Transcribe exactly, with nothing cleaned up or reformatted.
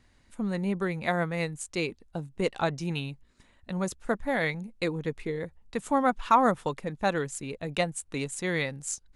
from the neighboring Aramaean state of Bit Adini, and was preparing, it would appear, to form a powerful confederacy against the Assyrians.